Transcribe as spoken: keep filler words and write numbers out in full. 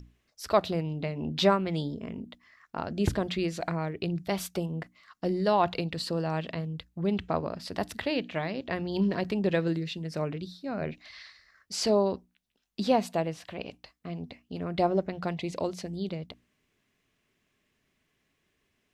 Scotland and Germany, and uh, these countries are investing a lot into solar and wind power. So that's great, right? I mean, I think the revolution is already here. So yes, that is great. And, you know, developing countries also need it.